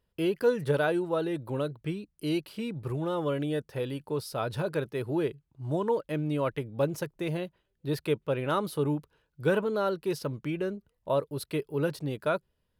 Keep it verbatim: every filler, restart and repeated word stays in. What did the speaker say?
एकल जरायु वाले गुणक भी एक ही भ्रूणावरणीय थैली को साझा करते हुए मोनोएम्नियोटिक बन सकते हैं, जिसके परिणामस्वरूप गर्भनाल के संपीड़न और उसके उलझने का